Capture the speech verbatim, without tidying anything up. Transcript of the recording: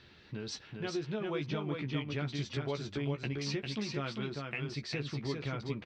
Now, there's no way, John, we can do justice to what has been an exceptionally diverse and successful broadcasting